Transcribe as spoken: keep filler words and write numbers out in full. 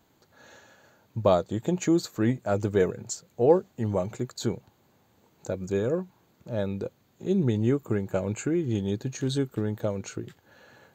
But you can choose free add variants or in one click too. Tap there, and in menu current country you need to choose your current country.